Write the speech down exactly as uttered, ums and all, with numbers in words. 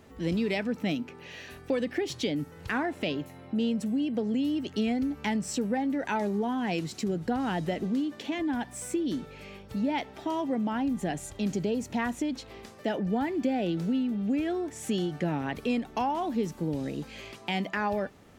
than you'd ever think. For the Christian, our faith means we believe in and surrender our lives to a God that we cannot see. Yet Paul reminds us in today's passage that one day we will see God in all His glory, and our